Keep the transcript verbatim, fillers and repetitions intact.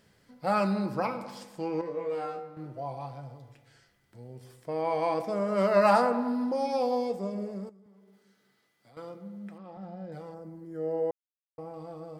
and wrathful and wild, both father and mother, and I am your child.